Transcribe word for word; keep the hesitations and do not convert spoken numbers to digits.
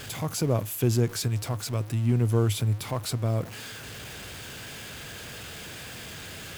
talks about physics, and he talks about the universe, and he talks about